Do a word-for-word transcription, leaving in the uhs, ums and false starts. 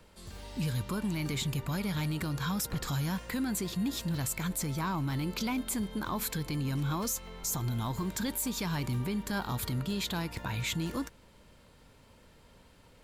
Ihre burgenländischen Gebäudereiniger und Hausbetreuer kümmern sich nicht nur das ganze Jahr um einen glänzenden Auftritt in Ihrem Haus, sondern auch um Trittsicherheit im Winter auf dem Gehsteig bei Schnee und